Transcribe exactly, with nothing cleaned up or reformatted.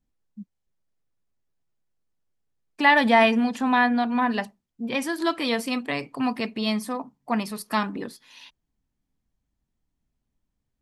Claro, ya es mucho más normal. Las- eso es lo que yo siempre como que pienso con esos cambios.